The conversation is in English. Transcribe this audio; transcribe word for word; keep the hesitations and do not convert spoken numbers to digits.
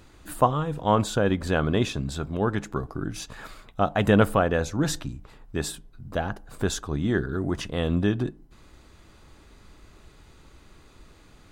Five on-site examinations of mortgage brokers uh, identified as risky this that fiscal year, which ended